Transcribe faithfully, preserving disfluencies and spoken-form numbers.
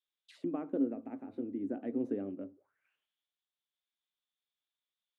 星巴克的打打卡圣地在 Icon 沈阳的。